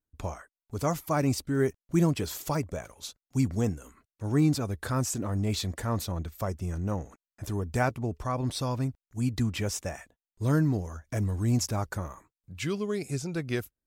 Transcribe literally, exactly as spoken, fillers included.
apart. With our fighting spirit, we don't just fight battles, we win them. Marines are the constant our nation counts on to fight the unknown. And through adaptable problem solving, we do just that. Learn more at marines dot com. Jewelry isn't a gift